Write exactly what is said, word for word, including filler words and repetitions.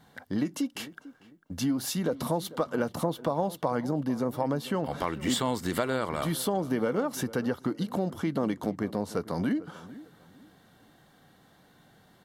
l'éthique dit aussi la, transpa- la transparence, par exemple, des informations. On parle du Et sens des valeurs, là. Du sens des valeurs, c'est-à-dire que, y compris dans les compétences attendues,